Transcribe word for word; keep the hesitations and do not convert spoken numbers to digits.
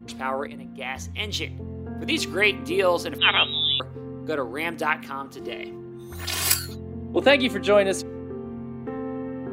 horsepower in a gas engine. For these great deals, and go to ram dot com today. Well, thank you for joining us.